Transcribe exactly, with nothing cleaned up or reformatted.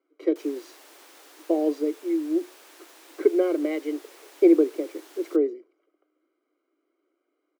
catches balls that you could not imagine anybody catching. It's crazy.